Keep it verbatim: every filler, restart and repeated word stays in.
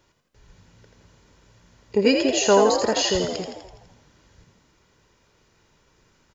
вики шоу страшилки